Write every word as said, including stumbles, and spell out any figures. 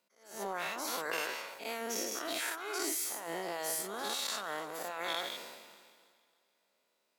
rapper, and I try to spend as much time with her